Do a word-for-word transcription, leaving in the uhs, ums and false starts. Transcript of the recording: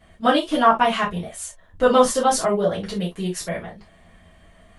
Money cannot buy happiness, but most of us are willing to make the experiment.